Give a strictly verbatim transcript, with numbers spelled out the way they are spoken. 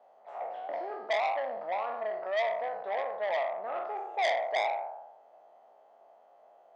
Two bopping blonde-headed girls go door to door, not to sell stuff.